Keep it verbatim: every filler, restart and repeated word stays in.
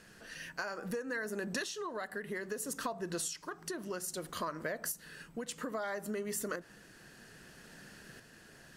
Um, then there is an additional record here. This is called the descriptive list of convicts, which provides maybe some